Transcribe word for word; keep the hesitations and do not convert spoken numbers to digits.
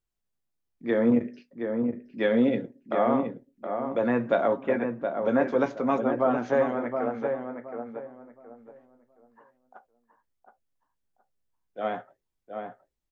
جميل جميل جميل جميل. اه بنات بقى وكده، بنات ولفت نظر بقى. انا فاهم انا الكلام ده، انا الكلام ده تمام تمام.